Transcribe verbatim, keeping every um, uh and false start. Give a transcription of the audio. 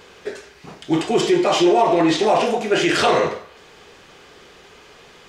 وتكون ستمطاش نوار دون ليستوار. شوفوا كيفاش يخرب